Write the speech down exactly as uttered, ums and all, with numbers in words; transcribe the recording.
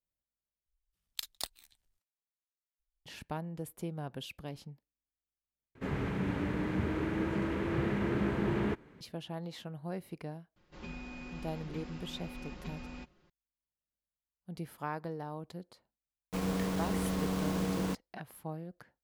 Spannendes Thema besprechen. Dich wahrscheinlich schon häufiger in deinem Leben beschäftigt hat. Und die Frage lautet: Was bedeutet Erfolg